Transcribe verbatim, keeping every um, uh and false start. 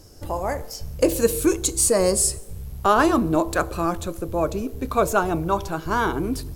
part. If the foot says, I am not a part of the body because I am not a hand,